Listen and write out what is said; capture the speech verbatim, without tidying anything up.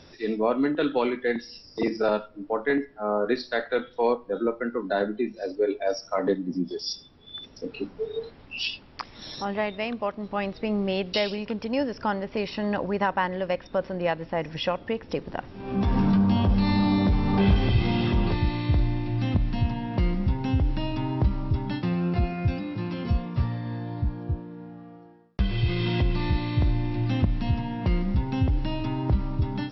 environmental pollutants is an important uh, risk factor for development of diabetes as well as cardiac diseases. Thank you. All right, very important points being made there. We'll continue this conversation with our panel of experts on the other side of a short break. Stay with us.